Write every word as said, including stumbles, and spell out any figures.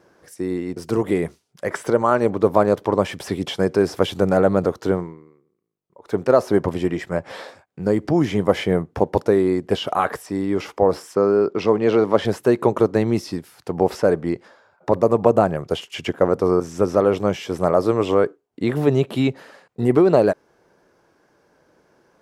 I z drugiej, ekstremalnie budowanie odporności psychicznej to jest właśnie ten element, o którym, o którym teraz sobie powiedzieliśmy. No i później właśnie po, po tej też akcji już w Polsce żołnierze właśnie z tej konkretnej misji, to było w Serbii, poddano badaniom. Też ciekawe to za zależność znalazłem, że ich wyniki nie były najlepsze.